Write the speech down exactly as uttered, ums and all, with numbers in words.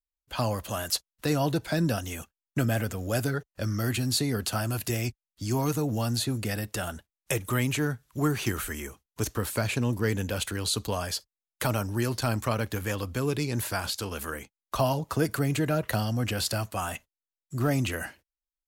Power plants, they all depend on you. No matter the weather, emergency, or time of day, you're the ones who get it done. At Grainger, we're here for you with professional-grade industrial supplies. Count on real-time product availability and fast delivery. Call, click Grainger dot com, or just stop by. Grainger,